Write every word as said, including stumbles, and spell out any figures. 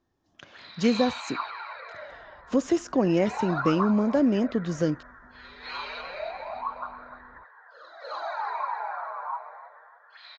Diz assim: vocês conhecem bem o mandamento dos antigos.